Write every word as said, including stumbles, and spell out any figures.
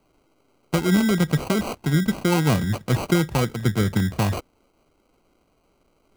But remember that the first three to four runs are still part of the grazing process.